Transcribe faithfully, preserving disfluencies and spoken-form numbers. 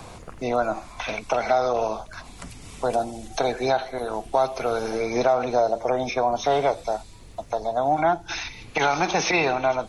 y bueno, el traslado fueron tres viajes o cuatro de hidráulica de la provincia de Buenos Aires hasta, hasta la laguna, y realmente sí, es una